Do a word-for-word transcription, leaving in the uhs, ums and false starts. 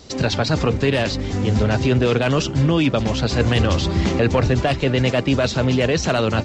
Traspasa fronteras y en donación de órganos no íbamos a ser menos. El porcentaje de negativas familiares a la donación